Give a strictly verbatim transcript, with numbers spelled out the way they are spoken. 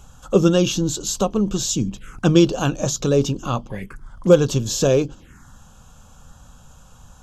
of the nation's stubborn pursuit amid an escalating outbreak. Relatives say